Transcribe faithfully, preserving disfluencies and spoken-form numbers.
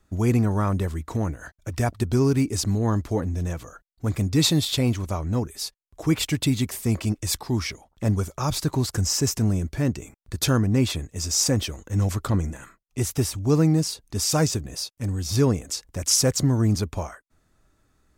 waiting around every corner, adaptability is more important than ever. When conditions change without notice, quick strategic thinking is crucial. And with obstacles consistently impending, determination is essential in overcoming them. It's this willingness, decisiveness, and resilience that sets Marines apart.